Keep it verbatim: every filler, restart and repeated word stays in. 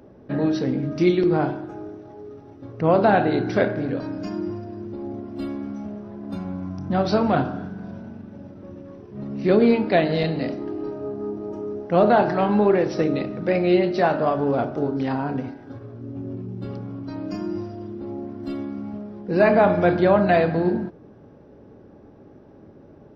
ဘူးဆိုရင်ဒီလူဟာဒေါသတွေထွက်ပြီးတော့နောက်ဆုံးမှာရုံရင်ကန်ရင်နဲ့ဒေါသလွှမ်းမိုးတဲ့စိတ်နဲ့အပင်ငရဲကျသွားဖို့ကပိုများနေပါဇက်ကမပြောနိုင်ဘူး